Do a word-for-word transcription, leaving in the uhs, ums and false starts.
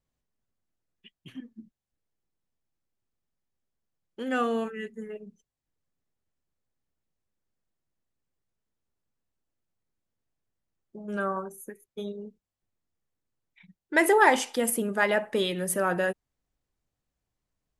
Não, meu Deus. Nossa, sim. Mas eu acho que, assim, vale a pena, sei lá,